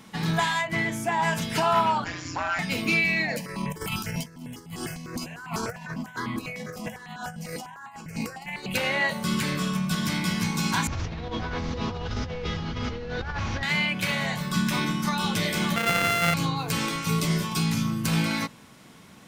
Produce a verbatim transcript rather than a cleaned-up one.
Linus has called, it's hard to hear. I'll wrap my ears around the light blanket. I still like to sleep till I thank it. I'm crawling on the floor.